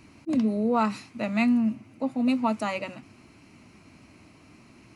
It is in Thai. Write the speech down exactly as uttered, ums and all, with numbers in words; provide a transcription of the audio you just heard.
ไม่รู้ว่ะ แต่แม่งก็คงไม่พอใจกันอะ